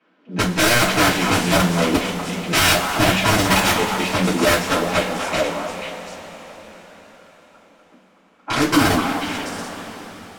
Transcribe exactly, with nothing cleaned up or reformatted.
I believe